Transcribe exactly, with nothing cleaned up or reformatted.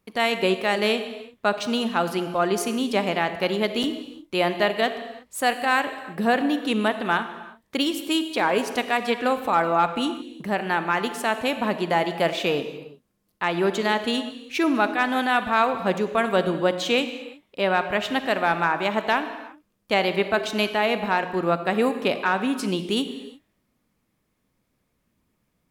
પિતાએ ગઈકાલે પક્ષની હાઉસિંગ પોલિસીની જાહેરાત કરી હતી. તે અંતર્ગત સરકાર ઘરની કિંમતમાં ત્રીસથી ચાળીસ ટકા જેટલો ફાળો આપી ઘરના માલિક સાથે ભાગીદારી કરશે. આ યોજનાથી શું મકાનોના ભાવ હજુ પણ વધુ વધશે એવા પ્રશ્ન કરવામાં આવ્યા હતા. ત્યારે વિપક્ષ નેતાએ ભારપૂર્વક કહ્યું કે આવી જ નીતિ